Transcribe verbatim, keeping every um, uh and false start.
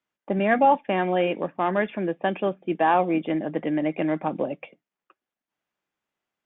The Mirabal family were farmers from the central Cibao region of the Dominican Republic.